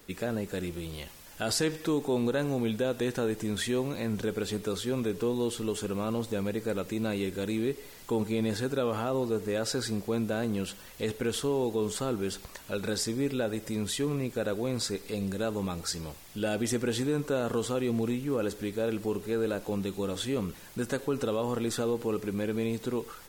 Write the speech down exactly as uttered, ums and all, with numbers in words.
y caribeña. Acepto con gran humildad esta distinción en representación de todos los hermanos de América Latina y el Caribe con quienes he trabajado desde hace cincuenta años, expresó González al recibir la distinción nicaragüense en grado máximo. La vicepresidenta Rosario Murillo, al explicar el porqué de la condecoración, destacó el trabajo realizado por el primer ministro